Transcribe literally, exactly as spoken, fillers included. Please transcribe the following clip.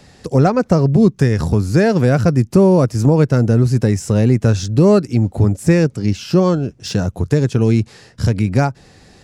עולם התרבות חוזר, ויחד איתו התזמורת האנדלוסית הישראלית אשדוד, עם קונצרט ראשון שהכותרת שלו היא חגיגה